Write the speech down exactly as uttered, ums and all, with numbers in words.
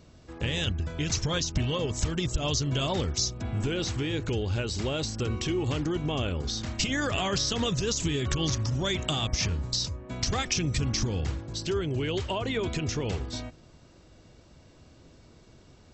and it's priced below thirty thousand dollars. This vehicle has less than two hundred miles. Here are some of this vehicle's great options: traction control, steering wheel audio controls,